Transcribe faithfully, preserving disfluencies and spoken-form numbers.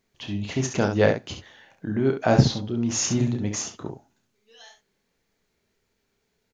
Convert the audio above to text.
d'une crise cardiaque le à son domicile de Mexico.